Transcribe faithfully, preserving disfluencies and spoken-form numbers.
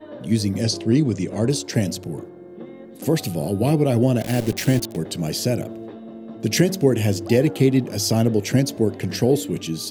using S three with the Artist Transport. First of all, why would I want to add the transport to my setup? The transport has dedicated assignable transport control switches